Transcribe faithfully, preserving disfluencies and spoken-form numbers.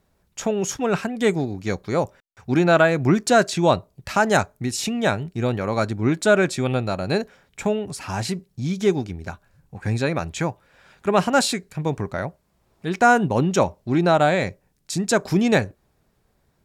총 이십일 개국이었고요. 우리나라의 물자 지원, 탄약 및 식량 이런 여러 가지 물자를 지원하는 나라는 총 사십이 개국입니다. 굉장히 많죠? 그러면 하나씩 한번 볼까요? 일단 먼저 우리나라의 진짜 군인의